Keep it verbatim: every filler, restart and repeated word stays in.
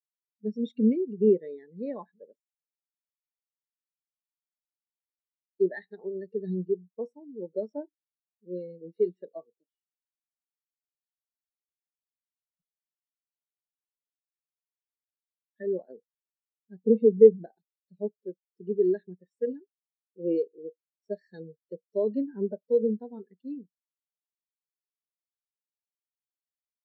بس مش كمية كبيرة يعني هي واحدة بس. يبقى إحنا قُلنا كده هنجيب بصل وجزر و وفلفل أخضر. حلو أوي. هتروحي البيت بقى تحُط تجيبي اللحمة تغسلها و وتسخّن الطاجن، عندك طاجن طبعًا أكيد.